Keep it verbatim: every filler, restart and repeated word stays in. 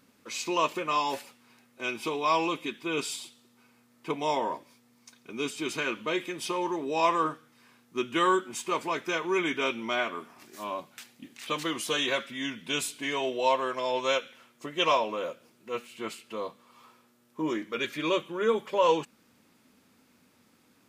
sloughing off, and so I'll look at this tomorrow. And this just has baking soda, water, the dirt and stuff like that really doesn't matter. Uh, some people say you have to use distilled water and all that. Forget all that. That's just uh, hooey. But if you look real close,